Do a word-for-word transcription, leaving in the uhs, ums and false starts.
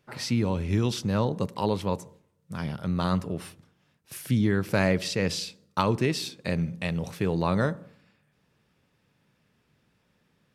zie je al heel snel dat alles wat nou ja, een maand of vier, vijf, zes oud is en, en nog veel langer,